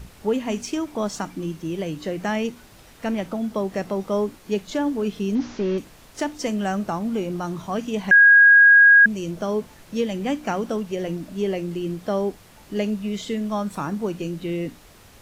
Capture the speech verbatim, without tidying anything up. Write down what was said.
會係超過十年以嚟最低。今日公佈嘅報告亦將會顯示，執政兩黨聯盟可以喺年度二零一九到二零二零年度令預算案返回盈餘。